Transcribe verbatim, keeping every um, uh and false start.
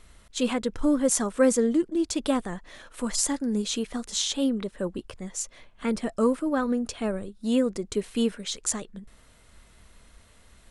She had to pull herself resolutely together, for suddenly she felt ashamed of her weakness, and her overwhelming terror yielded to feverish excitement.